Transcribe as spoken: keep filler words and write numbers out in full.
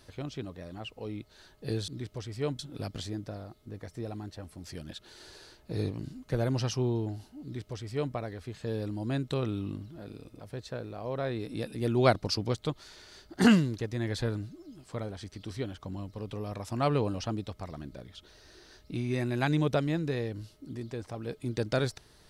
sino que además hoy es disposición la presidenta de Castilla-La Mancha en funciones. Eh, quedaremos a su disposición para que fije el momento, el, el, la fecha, la hora y, y, y el lugar, por supuesto, que tiene que ser fuera de las instituciones, como por otro lado razonable, o en los ámbitos parlamentarios. Y en el ánimo también de, de intentar